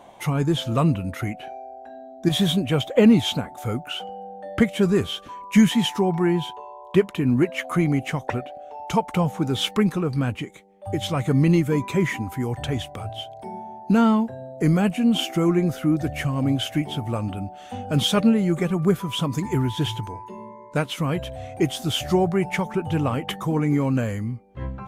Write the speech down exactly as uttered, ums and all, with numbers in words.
Try this London treat. This isn't just any snack, folks. Picture this, juicy strawberries, dipped in rich, creamy chocolate, topped off with a sprinkle of magic. It's like a mini vacation for your taste buds. Now, imagine strolling through the charming streets of London and suddenly you get a whiff of something irresistible. That's right, it's the strawberry chocolate delight calling your name.